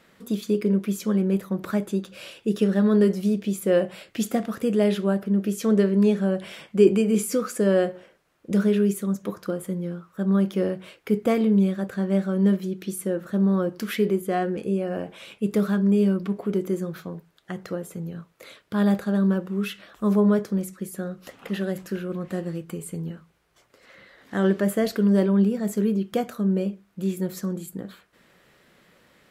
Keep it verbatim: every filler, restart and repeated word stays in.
que nous puissions les mettre en pratique et que vraiment notre vie puisse, euh, puisse apporter de la joie, que nous puissions devenir euh, des, des, des sources euh, de réjouissance pour toi, Seigneur. Vraiment, et que, que ta lumière à travers euh, nos vies puisse euh, vraiment euh, toucher des âmes et, euh, et te ramener euh, beaucoup de tes enfants à toi, Seigneur. Parle à travers ma bouche, envoie-moi ton Esprit Saint, que je reste toujours dans ta vérité, Seigneur. Alors le passage que nous allons lire est celui du quatre mai mille neuf cent dix-neuf.